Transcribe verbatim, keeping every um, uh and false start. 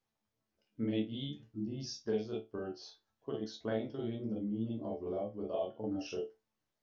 Maybe these desert birds could explain to him the meaning of love without ownership.